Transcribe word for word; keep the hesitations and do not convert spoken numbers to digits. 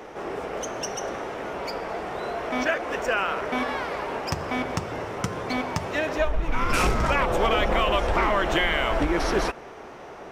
Check the time. Now that's what I call a power jam. The assist.